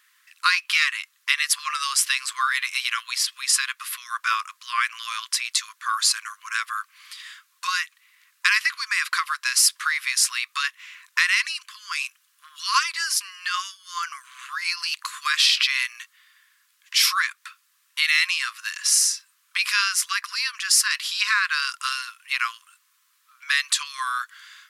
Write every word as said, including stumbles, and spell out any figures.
I get it, and it's one of those things where, it, you know, we we said it before about a blind loyalty to a person or whatever, but, and I think we may have covered this previously, but at any point, why does no one really question Tripp in any of this? Because, like Liam just said, he had a, a you know, mentor